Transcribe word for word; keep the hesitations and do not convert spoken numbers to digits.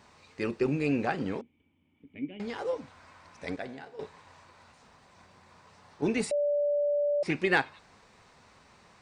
Tiene usted un engaño. Está engañado. Está engañado. Un disciplina